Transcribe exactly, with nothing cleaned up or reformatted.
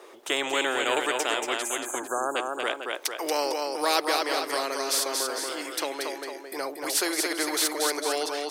Game winner in overtime, which is Ron and Brett. Well, Rob got me on Ron in the summer. He told me, you know, we say we got to do with scoring the goals.